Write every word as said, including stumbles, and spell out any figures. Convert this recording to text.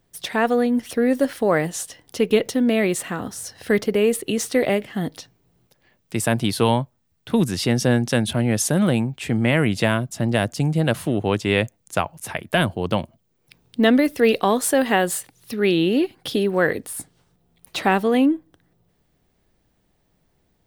traveling through the forest to get to Mary's house for today's Easter egg hunt. 第三题说，兔子先生正穿越森林去 Mary 家参加今天的复活节找彩蛋活动。Number three also has three key words. Traveling,